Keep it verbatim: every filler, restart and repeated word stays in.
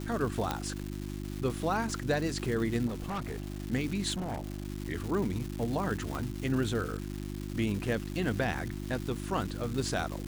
Powder flask. The flask that is carried in the pocket may be small. If roomy, a large one in reserve, being kept in a bag at the front of the saddle.